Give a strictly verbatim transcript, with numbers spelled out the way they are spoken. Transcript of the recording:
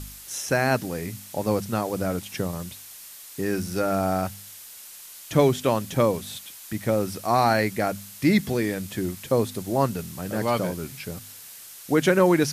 sadly, although it's not without its charms, is uh, Toast on Toast, because I got deeply into Toast of London, my next television it. show, which I know we discussed.